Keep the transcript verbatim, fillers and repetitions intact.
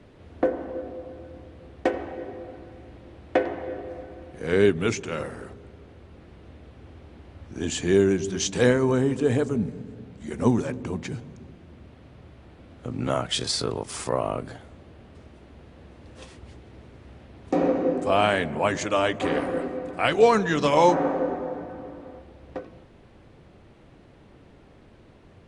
Hey, mister. This here is the stairway to heaven. You know that, don't you? Obnoxious little frog. Fine, why should I care? I warned you, though.